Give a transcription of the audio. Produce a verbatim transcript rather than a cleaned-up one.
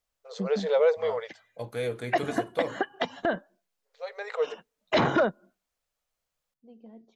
Sobre eso, y la verdad es muy bonito. Ok, ok, tú eres doctor. Soy médico.